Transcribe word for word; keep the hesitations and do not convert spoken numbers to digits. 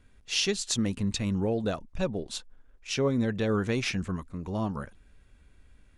Schists may contain rolled-out pebbles, showing their derivation from a conglomerate.